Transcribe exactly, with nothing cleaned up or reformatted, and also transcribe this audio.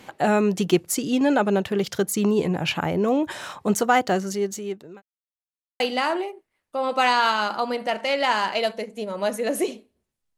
Ähm, die gibt sie ihnen, aber natürlich tritt sie nie in Erscheinung und so weiter. Also sie, sie bailable como para aumentarte la, el autoestima, vamos a decirlo así.